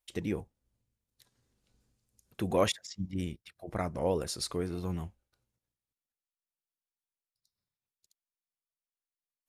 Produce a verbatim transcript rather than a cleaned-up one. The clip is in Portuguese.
Exterior. Tu gosta assim de, de comprar dólar, essas coisas ou não?